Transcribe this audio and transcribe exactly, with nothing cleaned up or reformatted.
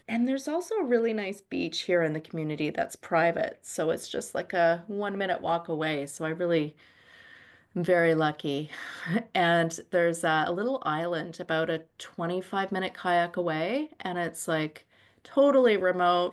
And there's also a really nice beach here in the community that's private, so it's just like a one-minute walk away, so I really am very lucky. And there's a, a little island about a twenty-five minute kayak away, and it's like totally remote.